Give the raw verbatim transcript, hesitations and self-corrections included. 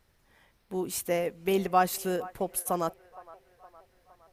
Bu işte belli başlı pop sanat